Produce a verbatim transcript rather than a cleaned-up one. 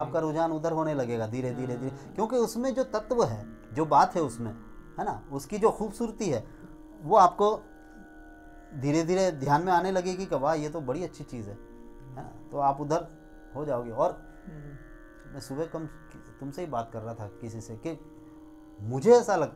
आपका रुझान उधर होने लगेगा धीरे धीरे धीरे, क्योंकि उसमें जो तत्व है, जो बात है उसमें, है ना, उसकी जो खूबसूरती है वो आपको धीरे धीरे ध्यान में आने लगेगी कि वाह ये तो बड़ी अच्छी चीज़ है, है ना, तो आप उधर हो जाओगे। और मैं सुबह कम तुमसे ही बात कर रहा था किसी से कि मुझे ऐसा लगता